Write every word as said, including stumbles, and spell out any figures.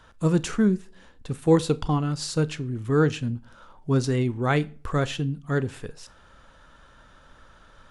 Of a truth, to force upon us such a reversion was a right Prussian artifice.